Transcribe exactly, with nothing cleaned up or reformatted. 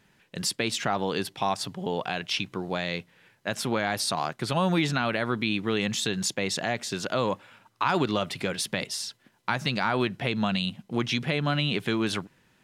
and space travel is possible at a cheaper way. That's the way I saw it. Because the only reason I would ever be really interested in SpaceX is, oh, I would love to go to space. I think I would pay money. Would you pay money if it was